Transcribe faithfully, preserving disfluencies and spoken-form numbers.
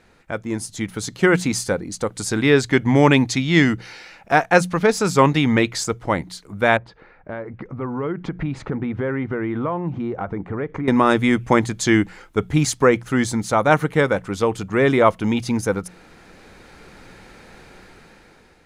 at the Institute for Security Studies. Doctor Cilliers, good morning to you. Uh, as Professor Zondi makes the point that uh, the road to peace can be very, very long, he, I think correctly, in my view, pointed to the peace breakthroughs in South Africa that resulted really after meetings that it's